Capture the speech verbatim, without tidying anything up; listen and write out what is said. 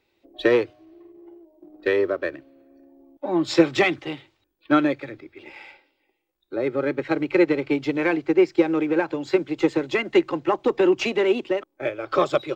Sì. Sì, va bene. Un sergente? Non è credibile. Lei vorrebbe farmi credere che i generali tedeschi hanno rivelato a un semplice sergente il complotto per uccidere Hitler? È la cosa più